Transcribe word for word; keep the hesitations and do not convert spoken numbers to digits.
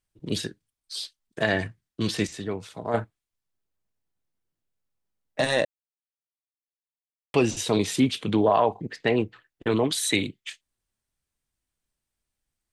Não sei, é, não sei se você já ouviu falar. É, posição em si, tipo, do álcool que tem, eu não sei.